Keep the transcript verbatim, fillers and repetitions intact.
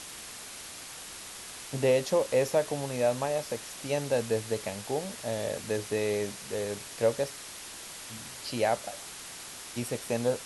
De hecho, esa comunidad maya se extiende desde Cancún, eh, desde, eh, creo que es Chiapas, y se extiende